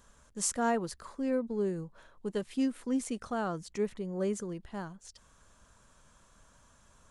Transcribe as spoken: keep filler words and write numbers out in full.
The sky was clear blue, with a few fleecy clouds drifting lazily past.